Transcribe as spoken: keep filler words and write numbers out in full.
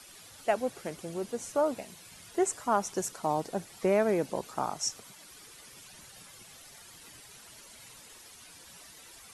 that we're printing with the slogan. This cost is called a variable cost.